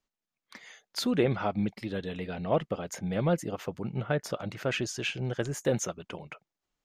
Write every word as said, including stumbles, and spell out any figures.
Zudem haben Mitglieder der Lega Nord bereits mehrmals ihre Verbundenheit zur antifaschistischen Resistenza betont.